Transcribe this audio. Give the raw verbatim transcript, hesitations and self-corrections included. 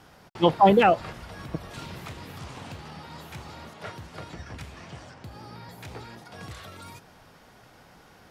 You'll find out.